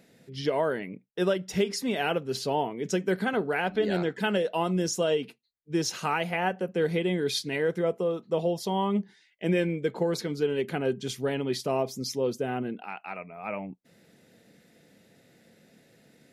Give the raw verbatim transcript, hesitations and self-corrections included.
jarring. It like takes me out of the song. It's like they're kind of rapping yeah. and they're kind of on this like this hi-hat that they're hitting or snare throughout the, the whole song. And then the chorus comes in and it kind of just randomly stops and slows down. And I, I don't know. I don't.